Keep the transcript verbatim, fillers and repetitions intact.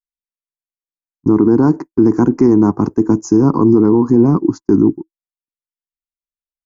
Norberak lekarkeena partekatzea ondo legokeela uste dugu.